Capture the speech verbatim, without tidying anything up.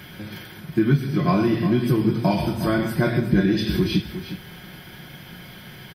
Ihr wisst, der Rallye in neunzehnhundertachtundzwanzig hat den Bericht verschickt.